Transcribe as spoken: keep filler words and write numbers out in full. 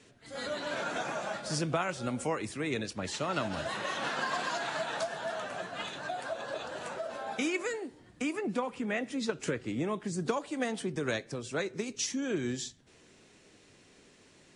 This is embarrassing. I'm forty-three and it's my son I'm with. Even, even documentaries are tricky, you know, because the documentary directors, right, they choose